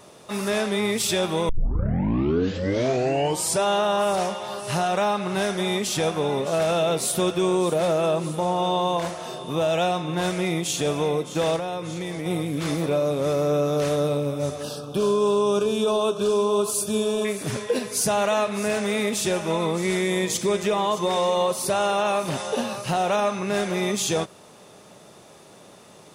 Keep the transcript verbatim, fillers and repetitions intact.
نمیشه و سحرم نمیشه و از تو دورم باورم نمیشه و دارم میمیرم. دوری و دوستی سرم نمیشه و هیچ کجا باسم حرم نمیشه.